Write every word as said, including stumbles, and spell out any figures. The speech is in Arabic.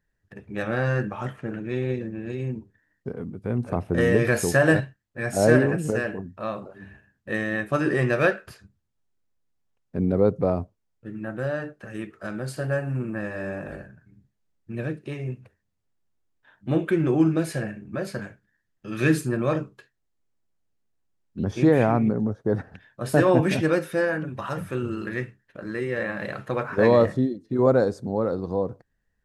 جماد بحرف الغين الغين. بتنفع في آه اللبس وبتاع. غسالة غسالة ايوه زي غسالة الفل. اه. آه، فاضل ايه؟ نبات. النبات بقى. النبات هيبقى مثلا آه، نبات ايه؟ ممكن نقول مثلا مثلا غصن الورد. مشيها يا عم، ايه يمشي. المشكلة؟ اصل هو مفيش نبات فعلا بحرف الغ، فاللي هي يعتبر اللي حاجة هو يعني. في في ورق اسمه ورق الغار.